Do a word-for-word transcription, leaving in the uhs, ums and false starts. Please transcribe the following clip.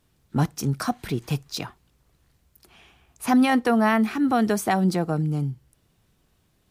멋진 커플이 됐죠. 삼 년 동안 한 번도 싸운 적 없는